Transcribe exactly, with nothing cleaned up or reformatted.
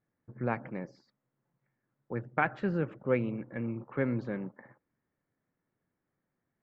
blackness, with patches of green and crimson